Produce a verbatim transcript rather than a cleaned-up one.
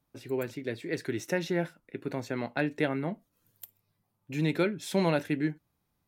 Psychopratique là-dessus. Est-ce que les stagiaires et potentiellement alternants d'une école sont dans la tribu?